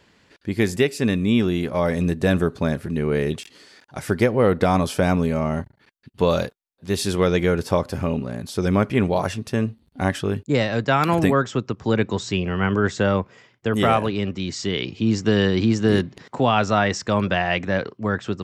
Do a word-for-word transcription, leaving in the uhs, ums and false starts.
because Dixon and Neely are in the Denver plant for New Age. I forget where O'Donnell's family are, but this is where they go to talk to Homeland. So they might be in Washington, actually. Yeah, O'Donnell think- works with the political scene, remember? So they're yeah. probably in D C. He's the he's the quasi scumbag that works with the